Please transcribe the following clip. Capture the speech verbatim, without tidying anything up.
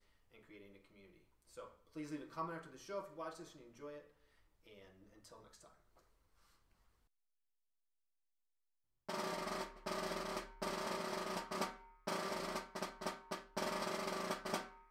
and creating a community. So please leave a comment after the show if you watch this and you enjoy it. And until next time.